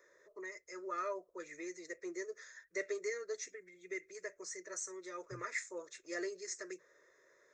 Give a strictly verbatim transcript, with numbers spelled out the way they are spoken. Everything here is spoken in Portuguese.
Né? É o álcool, às vezes, dependendo, dependendo do tipo de bebida, a concentração de álcool é mais forte. E além disso, também